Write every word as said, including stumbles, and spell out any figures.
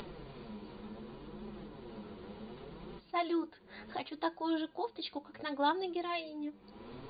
Салют, хочу такую же кофточку, как на главной героине.